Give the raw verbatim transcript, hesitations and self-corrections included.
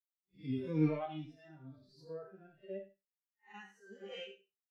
You feel the audience in on what's historic about today? Absolutely.